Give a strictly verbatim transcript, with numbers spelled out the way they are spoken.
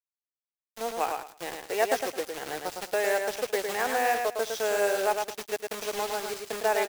No właśnie, ja też lubię zmiany. Właśnie to ja też lubię zmiany, bo też zawsze widzę w tym, że można gdzieś w tym dalej